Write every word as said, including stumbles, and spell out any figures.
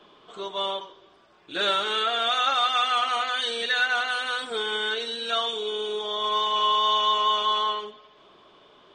أكبر لا إله إلا الله